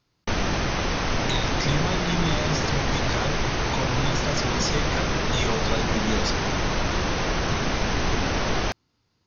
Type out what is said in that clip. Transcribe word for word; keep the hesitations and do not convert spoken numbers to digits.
El clima en Guinea es tropical, con una estación seca y otra lluviosa.